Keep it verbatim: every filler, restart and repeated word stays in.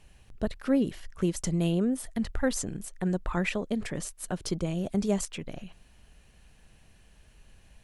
But grief cleaves to names and persons and the partial interests of today and yesterday.